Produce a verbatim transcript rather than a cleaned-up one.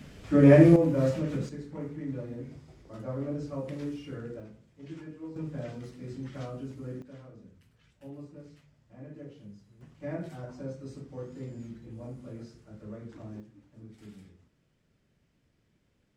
Through an annual investment of six point three million dollars, our government is helping ensure that individuals and families facing challenges related to housing, homelessness, and addictions can access the support they need in one place at the right time and with dignity.